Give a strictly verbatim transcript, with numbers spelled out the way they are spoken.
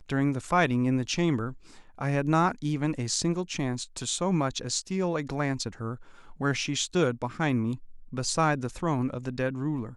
during the fighting in the chamber, I had not even a single chance to so much as steal a glance at her where she stood behind me, beside the throne of the dead ruler.